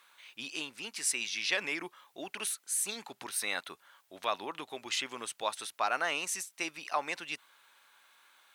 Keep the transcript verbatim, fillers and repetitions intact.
E, em vinte e seis de janeiro, outros cinco por cento. O valor do combustível nos postos paranaenses teve aumento de